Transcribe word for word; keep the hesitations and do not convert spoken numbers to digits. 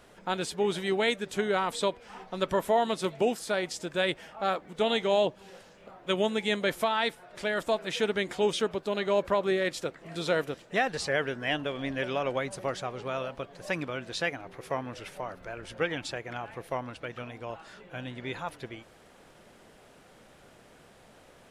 And I suppose if you weighed the two halves up and the performance of both sides today, uh, Donegal, they won the game by five. Clare thought they should have been closer, but Donegal probably edged it, deserved it. Yeah, deserved it in the end. I mean, they had a lot of wides the first half as well. But the thing about it, the second half performance was far better. It was a brilliant second half performance by Donegal, and you have to be